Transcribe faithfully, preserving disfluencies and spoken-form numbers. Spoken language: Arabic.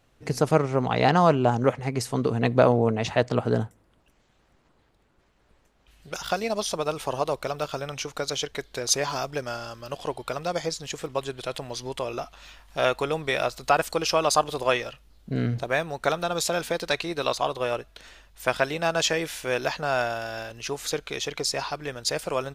شركة سفر معينة ولا هنروح نحجز فندق هناك بقى ونعيش حياتنا لوحدنا؟ بقى خلينا بص، بدل الفرهده والكلام ده خلينا نشوف كذا شركه سياحه قبل ما ما نخرج والكلام ده، بحيث نشوف البادجت بتاعتهم مظبوطه ولا لا. آه كلهم بي... أصل انت عارف كل شويه الاسعار بتتغير. امم. تمام، والكلام ده انا من السنه اللي فاتت اكيد الاسعار اتغيرت. فخلينا، انا شايف ان احنا نشوف شركه شركه سياحه قبل ما نسافر، ولا